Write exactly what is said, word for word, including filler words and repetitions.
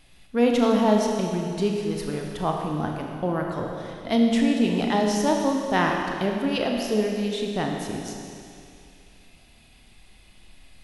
Rachel has a ridiculous way of talking like an oracle, and treating as settled fact every absurdity she fancies.